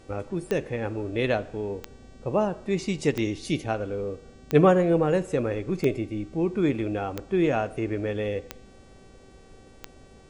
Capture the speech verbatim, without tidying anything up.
မှာကုသခံရမှုနေတာကိုကမ္ဘာတွေ့ရှိချက်တွေရှိထားတယ်လို့မြန်မာနိုင်ငံမှာလည်းဆရာမရဲ့အခုချိန်ထိဒီပိုးတွေ့လူနာမတွေ့ရသေးပေမဲ့လည်း